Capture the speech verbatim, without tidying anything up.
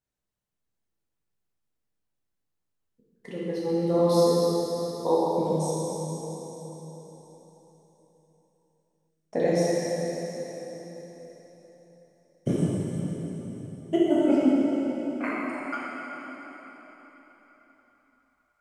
Creo que son doce o quince. Tres.